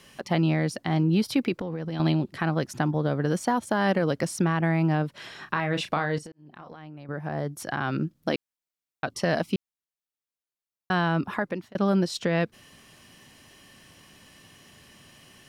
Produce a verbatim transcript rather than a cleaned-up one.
ten years, and used to people really only kind of like stumbled over to the South Side or like a smattering of Irish bars in outlying neighborhoods, um, like out to a few um, Harp and Fiddle in the Strip.